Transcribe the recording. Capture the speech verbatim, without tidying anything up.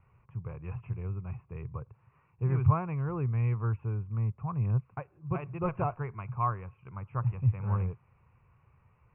too bad yesterday. It was a nice day, but if it you're planning early May versus May twentieth, I, but I did have to scrape my car yesterday, my truck yesterday morning. Right.